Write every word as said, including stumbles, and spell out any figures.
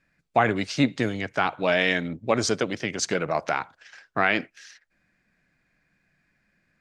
Why do we keep doing it that way? And what is it that we think is good about that, right?